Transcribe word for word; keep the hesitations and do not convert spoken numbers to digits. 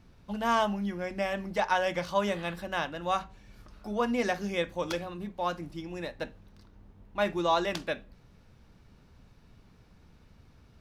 ห้องหน้ามึงอยู่ไงแนนมึงจะอะไรกับเขาอย่างนั้นขนาดนั้นวะกูว่านี่แหละคือเหตุผลเลยทำไมพี่ปอถึงทิ้งมึงเนี่ยแต่ไม่กูล้อเล่นแต่